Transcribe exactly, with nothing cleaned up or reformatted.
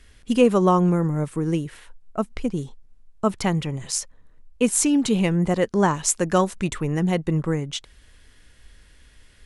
He gave a long murmur of relief, of pity, of tenderness. It seemed to him that at last the gulf between them had been bridged.